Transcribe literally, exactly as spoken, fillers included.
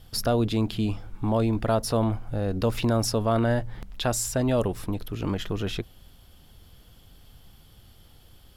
Zostały dzięki moim pracom dofinansowane. Czas seniorów. Niektórzy myślą, że się